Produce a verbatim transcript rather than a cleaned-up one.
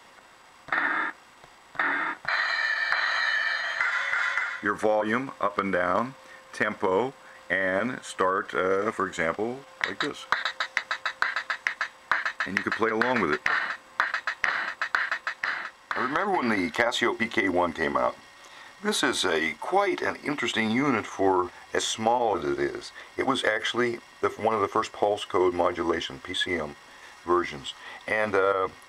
your volume up and down, tempo, and start, uh, for example, like this. And you can play along with it. I remember when the Casio P K one came out. This is a quite an interesting unit for as small as it is. It was actually the, one of the first pulse code modulation P C M versions, and uh,